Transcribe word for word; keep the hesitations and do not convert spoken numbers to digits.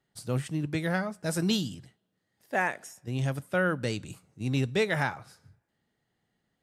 So don't you need a bigger house? That's a need. Facts. Then you have a third baby. You need a bigger house.